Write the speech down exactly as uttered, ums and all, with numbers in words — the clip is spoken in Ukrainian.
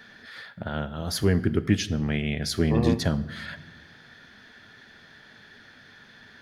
е, своїм підопічним і своїм Мгм. дітям.